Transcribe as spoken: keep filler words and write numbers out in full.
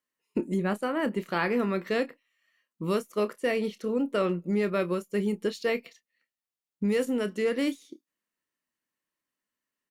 Ich weiß auch nicht, die Frage haben wir gekriegt, was tragt sie eigentlich drunter und mir bei was dahinter steckt. Wir sind natürlich